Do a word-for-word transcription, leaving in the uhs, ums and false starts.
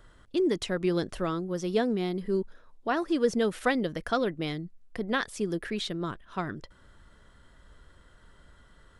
In the turbulent throng was a young man who, while he was no friend of the colored man, could not see Lucretia Mott harmed.